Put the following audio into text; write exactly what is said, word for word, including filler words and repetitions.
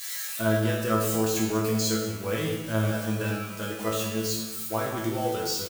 and yet they are forced to work in a certain way. Uh, and then, then the question is, why do we do all this?